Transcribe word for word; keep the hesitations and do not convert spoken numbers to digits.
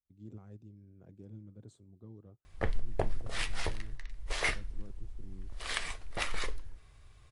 جيل عادي من أجيال المدارس المجاورة، الجيل ده عمل إيه لغاية دلوقتي في ال...